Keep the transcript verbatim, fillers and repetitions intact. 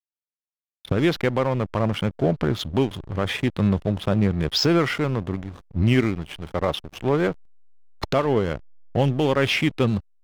Советский оборонно-промышленный комплекс был рассчитан на функционирование в совершенно других нерыночных раз условиях. Второе, он был рассчитан